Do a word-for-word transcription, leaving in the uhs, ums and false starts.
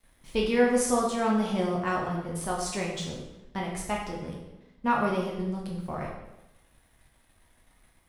The figure of a soldier on the hill outlined itself strangely, unexpectedly, not where they had been looking for it.